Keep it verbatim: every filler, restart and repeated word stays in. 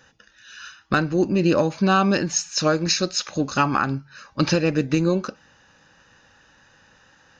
Man bot mir die Aufnahme ins Zeugenschutzprogramm an, unter der Bedingung